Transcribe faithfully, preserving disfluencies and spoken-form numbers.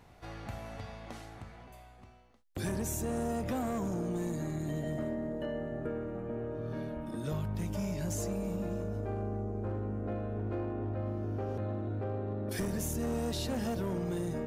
फिर से गाँव में लौटेगी हंसी, फिर से शहरों में